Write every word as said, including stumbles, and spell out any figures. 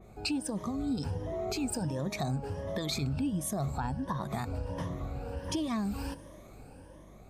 制作工艺、制作流程都是绿色环保的。这样